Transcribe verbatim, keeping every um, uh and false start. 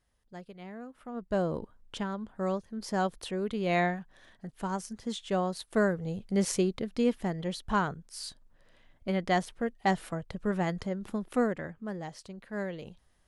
Like an arrow from a bow, Cham hurled himself through the air and fastened his jaws firmly in the seat of the offender's pants, in a desperate effort to prevent him from further molesting Curly.